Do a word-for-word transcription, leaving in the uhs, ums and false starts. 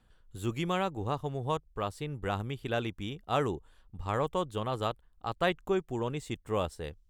যোগীমাৰা গুহাসমূহত প্ৰাচীন ব্ৰাহ্মী শিলালিপি আৰু ভাৰতত জনাজাত আটাইতকৈ পুৰণি চিত্ৰ আছে।